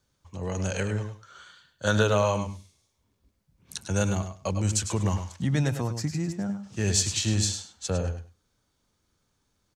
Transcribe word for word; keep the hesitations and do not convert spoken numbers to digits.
around that area. And then um, and then uh, I moved to Goodna. You've been there for like six years now? Yeah, six years. So